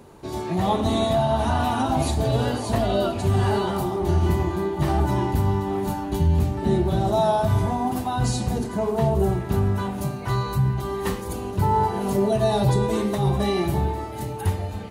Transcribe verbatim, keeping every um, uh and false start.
On the outskirts of town, and well, I phoned my Smith Corona. I went out to meet my man.